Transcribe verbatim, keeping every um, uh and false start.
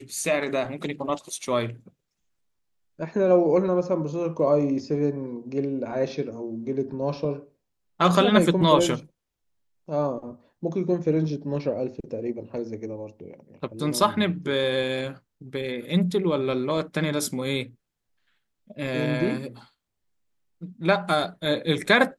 السعر ده ممكن يكون ارخص شويه. احنا لو قلنا مثلا بروسيسور كو اي سبعة جيل عاشر او جيل اتناشر، او مثلا خلينا في هيكون في رينج، اتناشر. اه ممكن يكون في رينج اتناشر الف تقريبا، حاجه زي كده برضه يعني، طب تنصحني خلينا. ب بانتل ولا اللي هو التاني ده اسمه ايه؟ ام دي. آه... لا، آه... الكارت